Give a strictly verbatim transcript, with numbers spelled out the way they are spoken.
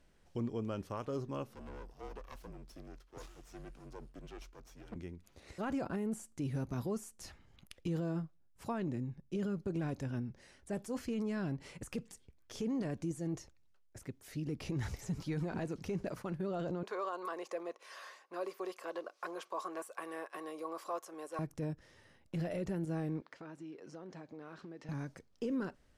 Und, und mein Vater ist mal von einer Horde Affen umzingelt, als sie mit unserem Pinscher spazieren ging. Radio eins, die hörbar Rust, ihre Freundin, ihre Begleiterin, seit so vielen Jahren. Es gibt Kinder, die sind, es gibt viele Kinder, die sind jünger, also Kinder von Hörerinnen und Hörern meine ich damit. Neulich wurde ich gerade angesprochen, dass eine, eine junge Frau zu mir sagte, ihre Eltern seien quasi Sonntagnachmittag immer